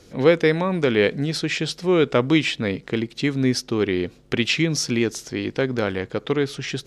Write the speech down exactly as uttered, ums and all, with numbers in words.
В этой мандале не существует обычной коллективной истории, причин, следствий и так далее, которые существуют